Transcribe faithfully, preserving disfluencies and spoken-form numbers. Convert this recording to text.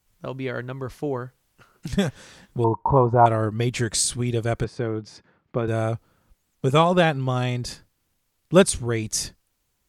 That'll be our number four. We'll close out our Matrix suite of episodes. But uh, with all that in mind, let's rate